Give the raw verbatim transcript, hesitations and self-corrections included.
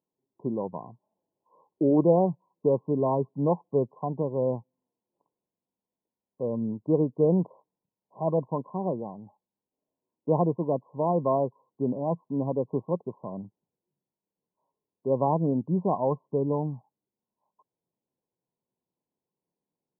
Killer war. Oder der vielleicht noch bekanntere ähm, Dirigent Herbert von Karajan. Der hatte sogar zwei, weil den ersten hat er zu Schrott gefahren. Der Wagen in dieser Ausstellung